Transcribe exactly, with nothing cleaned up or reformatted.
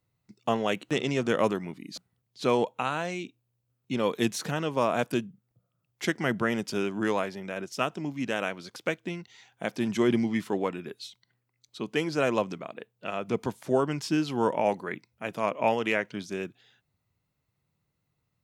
unlike any of their other movies. So I, you know, it's kind of, uh, I have to trick my brain into realizing that it's not the movie that I was expecting. I have to enjoy the movie for what it is. So things that I loved about it. Uh, the performances were all great. I thought all of the actors did